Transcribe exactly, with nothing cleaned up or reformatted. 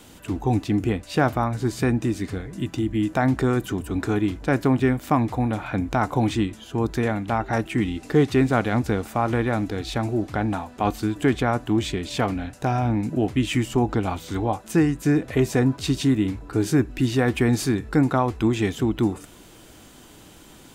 主控晶片，下方是 SanDisk 一 T B 单颗储存颗粒，在中间放空了很大空隙，说这样拉开距离可以减少两者发热量的相互干扰，保持最佳读写效能。但我必须说个老实话，这一支 S N 七七零可是 P C I Gen 四更高读写速度。